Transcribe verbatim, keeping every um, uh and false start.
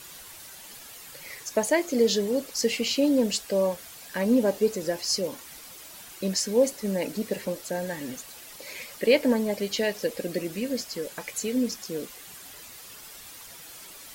Спасатели живут с ощущением, что они в ответе за все. Им свойственна гиперфункциональность. При этом они отличаются трудолюбивостью, активностью